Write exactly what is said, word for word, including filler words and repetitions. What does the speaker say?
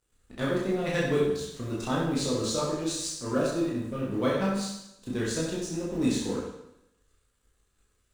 Everything I had witnessed, from the time we saw the suffragists arrested in front of the White House to their sentence in the police court.